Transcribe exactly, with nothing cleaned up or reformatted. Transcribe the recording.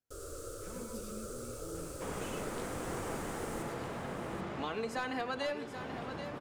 මන් නිසානේ හැමදේම